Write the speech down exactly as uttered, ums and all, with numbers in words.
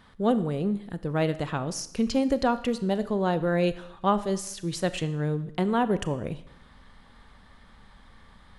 One wing, at the right of the house, contained the doctor's medical library, office, reception room, and laboratory.